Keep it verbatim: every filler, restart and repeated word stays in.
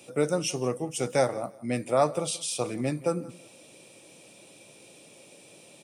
Secreten sobrecucs a terra, mentre altres s'alimenten